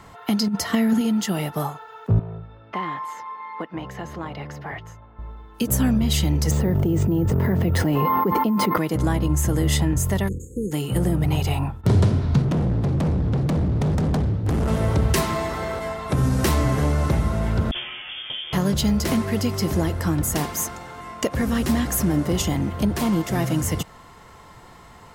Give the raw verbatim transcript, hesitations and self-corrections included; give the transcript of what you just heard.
and entirely enjoyable. That's what makes us light experts. It's our mission to serve these needs perfectly with integrated lighting solutions that are truly illuminating. Intelligent and predictive light concepts that provide maximum vision in any driving situation.